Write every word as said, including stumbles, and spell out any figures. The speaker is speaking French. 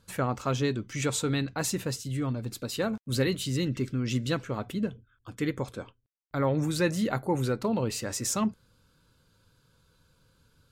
faire un trajet de plusieurs semaines assez fastidieux en navette spatiale, vous allez utiliser une technologie bien plus rapide, un téléporteur. Alors on vous a dit à quoi vous attendre et c'est assez simple.